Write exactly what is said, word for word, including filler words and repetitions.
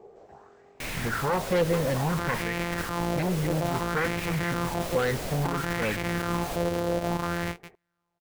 Before saving a new topic, please use the search function to apply forward slash.